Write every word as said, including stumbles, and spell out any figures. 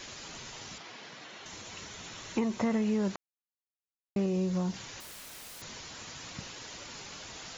Интервью Дмитриева.